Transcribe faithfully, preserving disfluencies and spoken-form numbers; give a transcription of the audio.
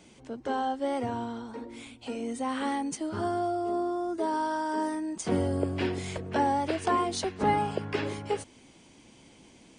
Above it all, here's a hand to hold on to. But if I should break, if